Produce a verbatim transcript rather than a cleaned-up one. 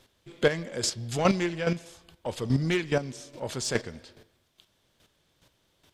Big Bang as one millionth of a millionth of a second.